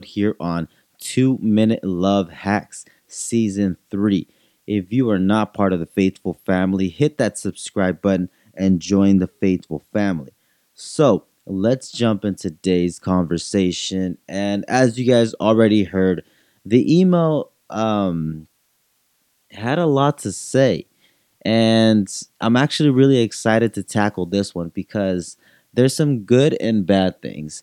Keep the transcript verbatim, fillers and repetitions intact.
here on Two Minute Love Hacks Season three. If you are not part of the Faithful family, hit that subscribe button and join the Faithful family. So let's jump into today's conversation. And as you guys already heard, the email um, had a lot to say. And I'm actually really excited to tackle this one because there's some good and bad things.